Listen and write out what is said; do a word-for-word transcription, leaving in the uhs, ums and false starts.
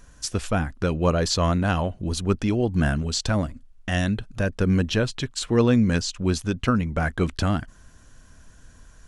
It's the fact that what I saw now was what the old man was telling, and that the majestic swirling mist was the turning back of time.